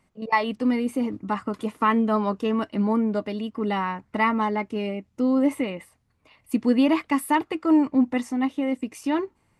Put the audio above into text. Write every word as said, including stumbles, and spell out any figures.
Y ahí tú me dices bajo qué fandom o qué mo- mundo, película, trama, la que tú desees. Si pudieras casarte con un personaje de ficción,